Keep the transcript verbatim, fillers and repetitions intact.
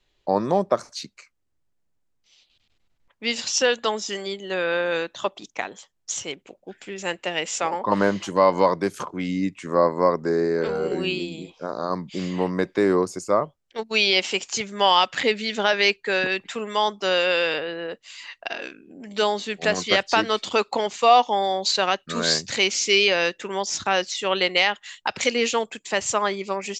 en Antarctique. Vivre seul dans une île euh, tropicale, c'est beaucoup plus Bon, intéressant. quand même, tu vas avoir des fruits, tu vas avoir des, euh, une, Oui, un- une bonne météo, c'est ça? oui, effectivement. Après, vivre avec euh, tout le monde euh, euh, dans une En place où il n'y a pas Antarctique. notre confort, on sera tous Ouais, stressés, euh, tout le monde sera sur les nerfs. Après, les gens, de toute façon, ils vont juste